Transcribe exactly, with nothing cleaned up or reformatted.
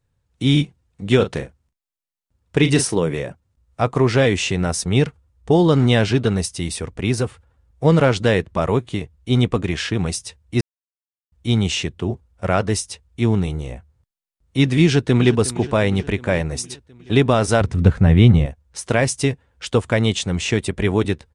И. Гёте. Предисловие. Окружающий нас мир полон неожиданностей и сюрпризов, он рождает пороки и непогрешимость, и, и нищету, радость и уныние. И движет им либо скупая непрекаянность, либо азарт вдохновения, страсти, что в конечном счете приводит